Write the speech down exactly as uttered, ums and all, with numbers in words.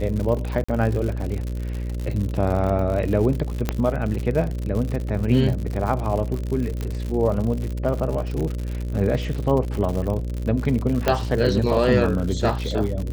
لان برضه حاجه كمان عايز اقول لك عليها. انت لو انت كنت بتتمرن قبل كده، لو انت التمرينه بتلعبها على طول كل اسبوع لمده ثلاثة أربعة شهور، ما بيبقاش في تطور في العضلات. ده ممكن يكون صح، لازم اغير. صح صح قوي يعني.